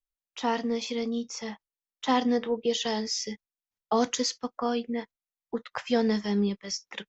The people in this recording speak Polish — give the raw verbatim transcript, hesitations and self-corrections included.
Czarne źrenice, czarne długie rzęsy, oczy spokojne, utkwione we mnie bez drgania.